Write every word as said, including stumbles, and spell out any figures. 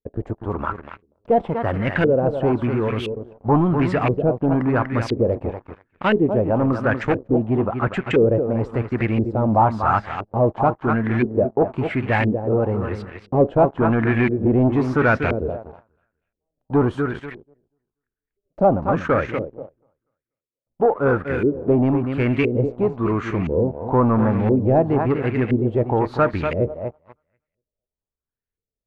Öpücük durmak. Gerçekten ne kadar az şey biliyoruz. Bunun bizi alçak gönüllü yapması gerekir. Ayrıca yanımızda çok bilgili ve açıkça öğretmeye istekli bir insan varsa, alçak gönüllülükle o kişiden öğreniriz. Alçak gönüllülük birinci sıradadır. Dürüstlük. Tanımı şöyle. Bu övgü benim kendi eski duruşumu, konumumu yerle bir edebilecek olsa bile,